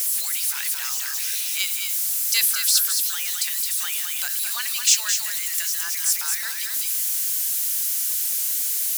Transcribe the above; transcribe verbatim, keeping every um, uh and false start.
forty-five dollars. It, it differs from plan to plan, but you want to make sure that it does not expire.